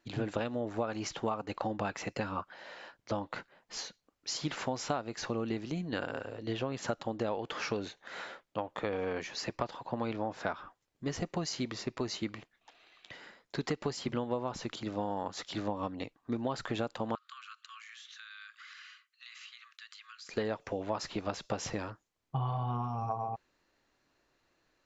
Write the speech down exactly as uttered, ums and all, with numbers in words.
Ils veulent vraiment voir l'histoire des combats, et cetera. Donc, s- s'ils font ça avec Solo Leveling, euh, les gens ils s'attendaient à autre chose. Donc, euh, je sais pas trop comment ils vont faire. Mais c'est possible, c'est possible. Tout est possible. On va voir ce qu'ils vont, ce qu'ils vont ramener. Mais moi, ce que j'attends maintenant, j'attends juste euh, les films de Demon Slayer pour voir ce qui va se passer, hein. Ah,